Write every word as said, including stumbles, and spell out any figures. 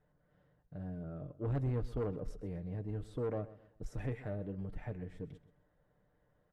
آه وهذه هي الصورة يعني هذه هي الصورة الصحيحة للمتحرش.